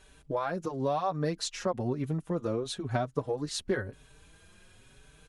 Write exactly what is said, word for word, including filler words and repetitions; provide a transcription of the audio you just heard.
Why the law makes trouble even for those who have the Holy Spirit.